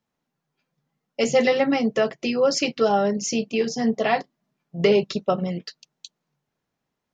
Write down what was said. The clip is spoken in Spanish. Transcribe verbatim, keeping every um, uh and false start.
Es el elemento activo situado en sitio central de equipamiento.